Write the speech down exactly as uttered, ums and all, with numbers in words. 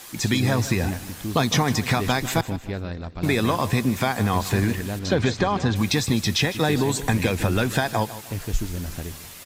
to be healthier, like trying to cut back fat. There can be a lot of hidden fat in our food, so for starters we just need to check labels and go for low-fat options.